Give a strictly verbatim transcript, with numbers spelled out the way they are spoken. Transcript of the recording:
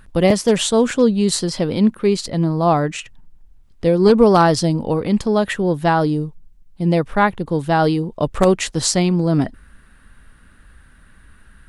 But as their social uses have increased and enlarged, their liberalizing or intellectual value and their practical value approach the same limit.